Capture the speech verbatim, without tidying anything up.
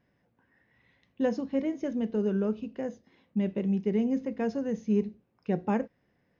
Las sugerencias metodológicas me permitiré en este caso decir que aparte